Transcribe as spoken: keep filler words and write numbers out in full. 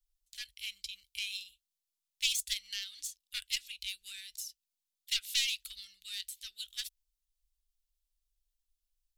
that end in A. These ten nouns are everyday words. They are very common words that will often